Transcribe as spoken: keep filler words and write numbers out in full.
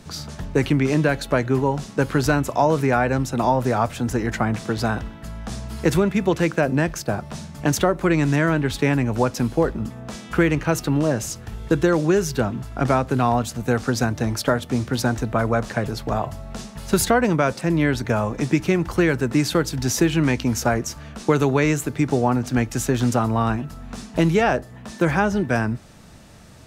that can be indexed by Google that presents all of the items and all of the options that you're trying to present. It's when people take that next step and start putting in their understanding of what's important, creating custom lists, that their wisdom about the knowledge that they're presenting starts being presented by WebKite as well. So starting about ten years ago, it became clear that these sorts of decision-making sites were the ways that people wanted to make decisions online. And yet, there hasn't been